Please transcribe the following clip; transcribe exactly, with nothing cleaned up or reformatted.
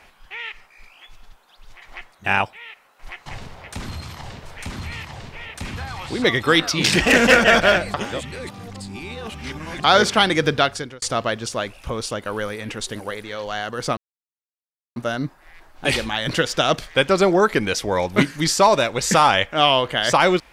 Now. We make a great team. I was trying to get the Ducks interest up. I just like post like a really interesting Radio Lab or something. I get my interest up. That doesn't work in this world. We we saw that with Psy. Oh, okay. Psy was